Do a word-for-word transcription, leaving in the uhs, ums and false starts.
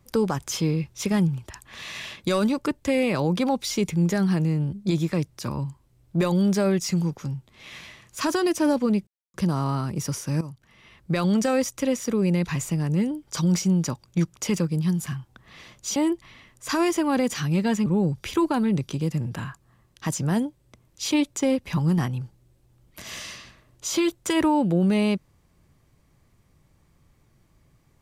또 마칠 시간입니다. 연휴 끝에 어김없이 등장하는 얘기가 있죠. 명절 증후군. 사전에 찾아보니까 이렇게 나와 있었어요. 명절 스트레스로 인해 발생하는 정신적, 육체적인 현상. 시는 사회생활에 장애가 생기로 피로감을 느끼게 된다. 하지만 실제 병은 아님. 실제로 몸에